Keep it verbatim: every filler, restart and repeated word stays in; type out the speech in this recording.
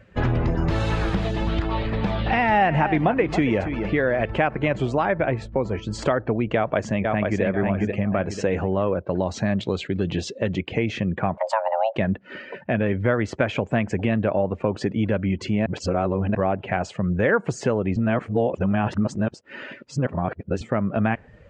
And happy Monday to you here at Catholic Answers Live. I suppose I should start the week out by saying thank you to everyone who came by to say hello at the Los Angeles Religious Education Conference over the weekend. And a very special thanks again to all the folks at E W T N that broadcast from their facilities and their from